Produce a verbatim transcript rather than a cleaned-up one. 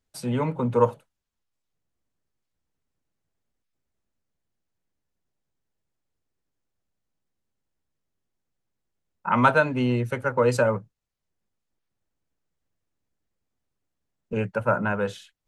اليوم كنت رحت. عامة دي فكرة كويسة أوي. اتفقنا يا باشا.